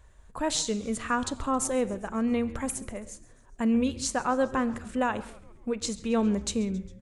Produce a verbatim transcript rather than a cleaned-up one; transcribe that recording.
The question is how to pass over the unknown precipice and reach the other bank of life, which is beyond the tomb.